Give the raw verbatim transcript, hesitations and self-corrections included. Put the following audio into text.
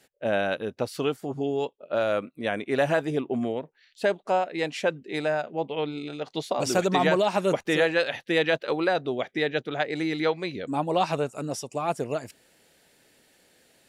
تصرفه يعني إلى هذه الأمور سيبقى ينشد إلى وضعه الاقتصادي، بس هذا مع ملاحظة واحتياجات احتياجات أولاده واحتياجاته العائلية اليومية، مع ملاحظة أن استطلاعات الرأي